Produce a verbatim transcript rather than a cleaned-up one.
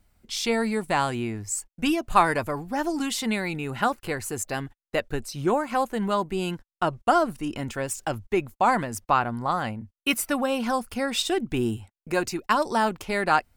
Share your values. Be a part of a revolutionary new healthcare system that puts your health and well-being above the interests of Big Pharma's bottom line. It's the way healthcare should be. Go to OutLoud Care dot